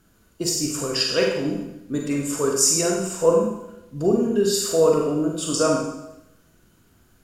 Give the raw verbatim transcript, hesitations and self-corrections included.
ist die Vollstreckung mit dem Vollziehen von Bundesforderungen zusammen.